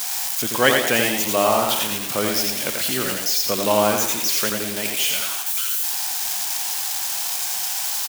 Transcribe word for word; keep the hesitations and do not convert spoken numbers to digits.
The Great Dane's large and imposing appearance belies its friendly nature.